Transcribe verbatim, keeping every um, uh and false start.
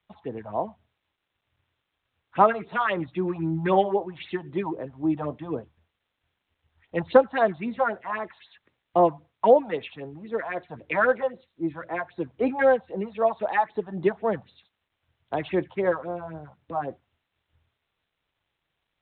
exhausted at all? How many times do we know what we should do and we don't do it? And sometimes these aren't acts of omission. These are acts of arrogance. These are acts of ignorance. And these are also acts of indifference. I should care, uh, but